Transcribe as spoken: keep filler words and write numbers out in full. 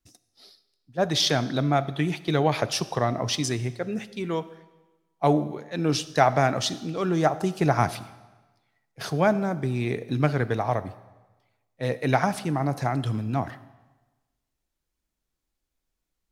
بلاد الشام لما بده يحكي لواحد شكرا أو شيء زي هيك بنحكي له، أو إنه تعبان أو شيء بنقول له يعطيك العافية. إخواننا بالمغرب العربي العافية معناتها عندهم النار،